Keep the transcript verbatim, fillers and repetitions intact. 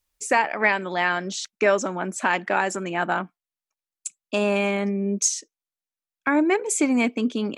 sat around the lounge, girls on one side, guys on the other. And I remember sitting there thinking,